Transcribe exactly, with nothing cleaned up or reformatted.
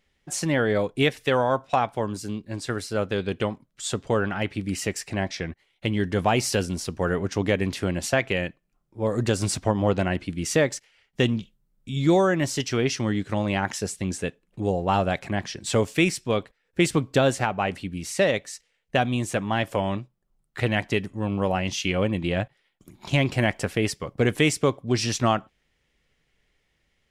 scenario, if there are platforms and, and services out there that don't support an I P v six connection and your device doesn't support it, which we'll get into in a second, or doesn't support more than I P v six, then you're in a situation where you can only access things that will allow that connection. So if Facebook, Facebook does have I P v six, that means that my phone connected from Reliance Jio in India can connect to Facebook. But if Facebook was just not